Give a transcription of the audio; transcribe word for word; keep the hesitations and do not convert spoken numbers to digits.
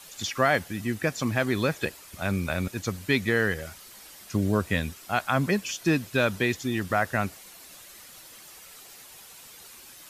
described, you've got some heavy lifting, and, and it's a big area to work in. I, I'm interested, uh, based on your background,